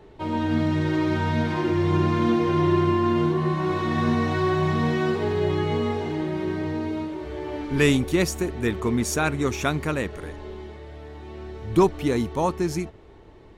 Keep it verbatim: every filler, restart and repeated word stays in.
Le inchieste del commissario Sciancalepre. Doppia ipotesi